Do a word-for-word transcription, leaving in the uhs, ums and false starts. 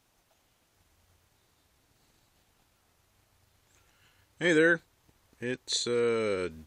Hey there, it's uh,